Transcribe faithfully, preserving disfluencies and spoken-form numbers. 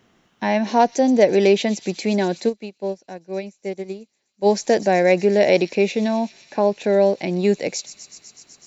I am heartened that relations between our two peoples are growing steadily bolstered by regular educational cultural and youth exchanges